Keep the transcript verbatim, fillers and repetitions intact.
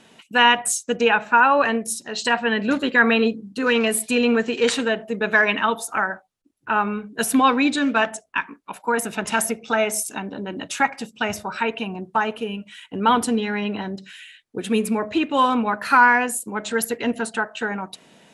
that the D A V and uh, Stefan and Ludwig are mainly doing is dealing with the issue that the Bavarian Alps are um, a small region, but um, of course a fantastic place and, and an attractive place for hiking and biking and mountaineering, and which means more people, more cars, more touristic infrastructure, and